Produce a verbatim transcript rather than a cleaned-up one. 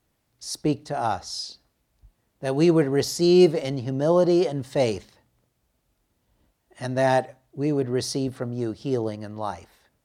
speak to us, that we would receive in humility and faith, and that we would receive from you healing and life.